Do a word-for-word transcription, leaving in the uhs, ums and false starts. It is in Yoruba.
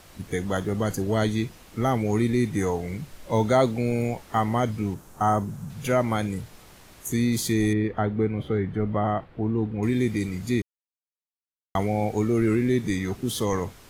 ìtẹ̀gbàjọba ti wáyé láwọn orílẹ̀-èdè ọ̀hún. Ọ̀gágun Ahmadu Abdramani tí í ṣe agbẹnusọ ìjọba ológun orílẹ̀-èdè Niger àwọn olórí orílẹ̀-èdè yòókù sọ̀rọ̀